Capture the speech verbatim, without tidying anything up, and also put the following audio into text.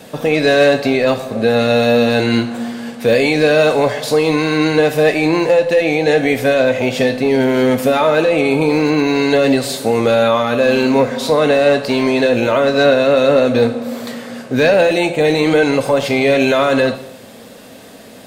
ذات أخدان فإذا أحصن فإن أتين بفاحشة فعليهن نصف ما على المحصنات من العذاب ذلك لمن خشي العنت